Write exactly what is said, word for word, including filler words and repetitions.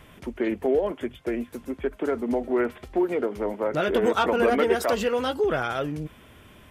tutaj połączyć te instytucje, które by mogły wspólnie rozwiązać. No ale to był apel Rady Miasta Zielona Góra.